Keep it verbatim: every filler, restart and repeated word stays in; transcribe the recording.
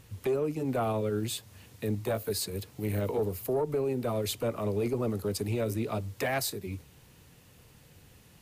billion dollars in deficit. We have over four billion dollars spent on illegal immigrants, and he has the audacity